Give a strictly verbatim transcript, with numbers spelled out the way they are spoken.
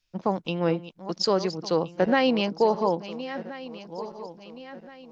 风因为不做就不做，等那一年过后。